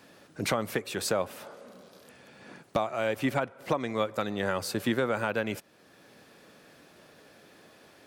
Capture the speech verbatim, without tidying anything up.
and try and fix yourself. But uh, if you've had plumbing work done in your house, if you've ever had any